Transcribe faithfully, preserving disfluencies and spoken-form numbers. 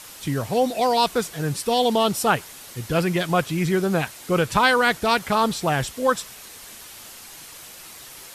to your home or office and install them on site. It doesn't get much easier than that. Go to TireRack.com slash sports